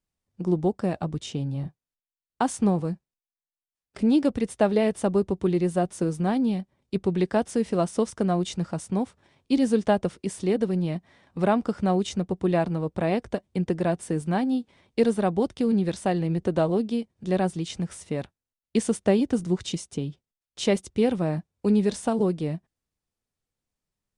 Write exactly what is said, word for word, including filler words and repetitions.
Глубокое обучение. Основы. Книга представляет собой популяризацию знания и публикацию философско-научных основ и результатов исследования в рамках научно-популярного проекта интеграции знаний и разработки универсальной методологии для различных сфер. И состоит из двух частей. Часть первая – универсология.